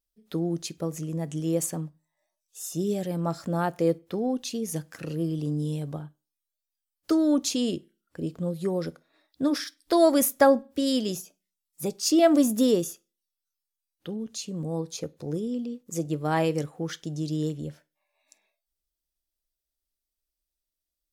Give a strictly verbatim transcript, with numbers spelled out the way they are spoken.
Тучи ползли над лесом. Серые мохнатые тучи закрыли небо. «Тучи!» — крикнул ежик. «Ну что вы столпились? Зачем вы здесь?» Тучи молча плыли, задевая верхушки деревьев.